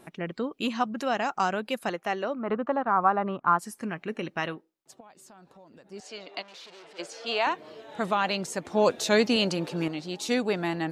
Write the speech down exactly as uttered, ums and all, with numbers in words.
మాట్లాడుతూ ఈ హబ్ ద్వారా ఆరోగ్య ఫలితాల్లో మెరుగుదల రావాలని ఆశిస్తున్నట్లు తెలిపారు. It's why it's so important that this initiative is here, providing support to the Indian community, to women and